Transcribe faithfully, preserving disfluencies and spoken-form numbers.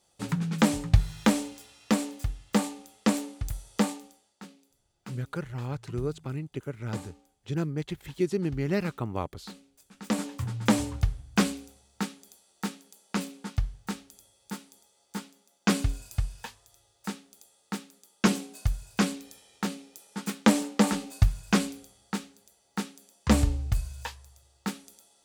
مےٚ کٔر راتھ رٲژ پنٕنۍ ٹکٹ رد جناب۔ مےٚ چھےٚ فکر ز مےٚ میلیاہ رقم واپس۔